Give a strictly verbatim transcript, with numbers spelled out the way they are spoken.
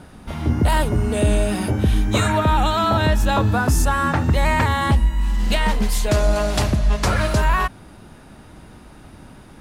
You are always about something. Getting so